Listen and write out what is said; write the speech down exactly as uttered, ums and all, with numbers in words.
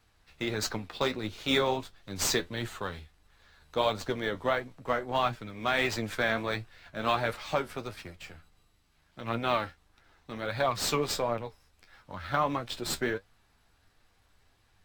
He has completely healed and set me free. God has given me a great, great wife, an amazing family, and I have hope for the future. And I know, no matter how suicidal or how much despair